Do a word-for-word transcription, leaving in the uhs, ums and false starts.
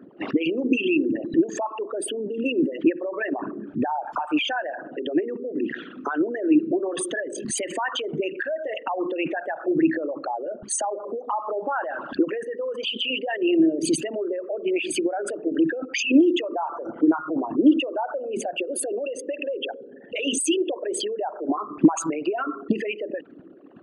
Deci nu bilingve, nu faptul că sunt bilingve e problema, dar afișarea pe domeniul public a numelui unor străzi se face de către autoritatea publică locală sau cu aprobarea. Lucrez de douăzeci și cinci de ani în sistemul de ordine și siguranță publică și niciodată până acum, niciodată nu mi s-a cerut să nu respect legea. Ei simt o presiune acum, mass media, diferite persoane.